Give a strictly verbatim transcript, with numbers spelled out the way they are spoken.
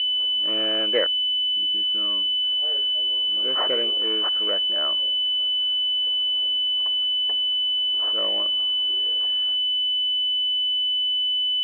And there. Okay, so this setting is correct now. So